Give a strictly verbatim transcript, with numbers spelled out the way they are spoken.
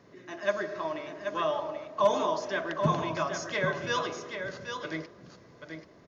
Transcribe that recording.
And every pony, and every well, pony, almost every pony almost got every scared Philly. Scared Philly. I think, I think.